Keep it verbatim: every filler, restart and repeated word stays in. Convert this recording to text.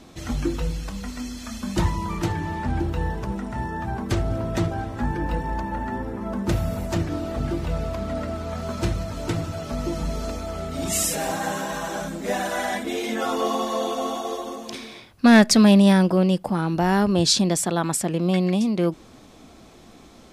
Matumaini yangu ni kwamba umeshinda salama salimini ndugu